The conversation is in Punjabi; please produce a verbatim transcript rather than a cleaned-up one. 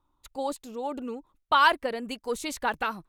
ਕੋਸਟ ਰੋਡ ਨੂੰ ਪਾਰ ਕਰਨ ਦੀ ਕੋਸ਼ਿਸ਼ ਕਰਦਾ ਹਾਂ।